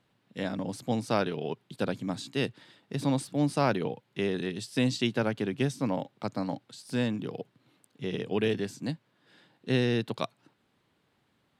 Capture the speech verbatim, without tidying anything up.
えー、あのスポンサー料をいただきまして、えー、そのスポンサー料、えー、出演していただけるゲストの方の出演料、えー、お礼ですね、えー、とか